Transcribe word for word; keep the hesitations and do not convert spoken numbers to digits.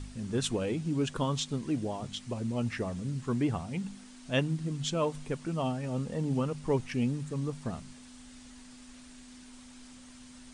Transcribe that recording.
In this way he was constantly watched by Moncharmin from behind, and himself kept an eye on anyone approaching from the front.